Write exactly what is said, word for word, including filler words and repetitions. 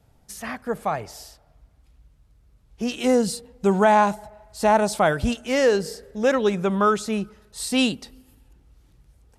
sacrifice. He is the wrath satisfier. He is literally the mercy seat.